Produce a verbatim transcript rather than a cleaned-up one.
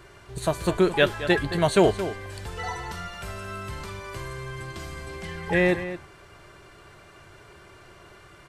早速やっていきましょう。えー